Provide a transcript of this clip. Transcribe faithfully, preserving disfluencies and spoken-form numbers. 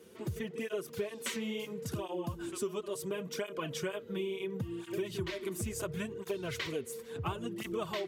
Fehlt dir das Benzin, Trauer, so wird aus meinem Tramp ein Trap-Meme. Welche Wack-M Cs erblinden, wenn er spritzt? Alle, die behaupten,